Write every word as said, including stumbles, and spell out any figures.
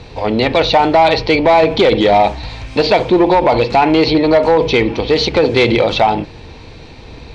पहुंचने पर शानदार इस्तकबाल किया गया। दस अक्टूबर को पाकिस्तान ने श्रीलंका को छह विकेटों से शिकस्त दे दी और शान